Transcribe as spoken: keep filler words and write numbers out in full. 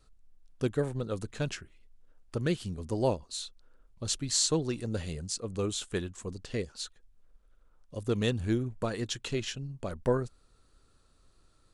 The government of the country, the making of the laws, must be solely in the hands of those fitted for the task, of the men who, by education, by birth,